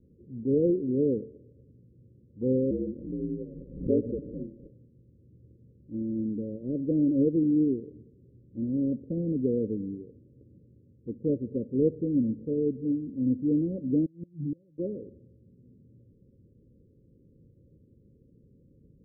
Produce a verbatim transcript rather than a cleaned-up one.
great work there in and uh, I've gone every year, and I plan to go every year because it's uplifting and encouraging, and if you're not going, you don't go.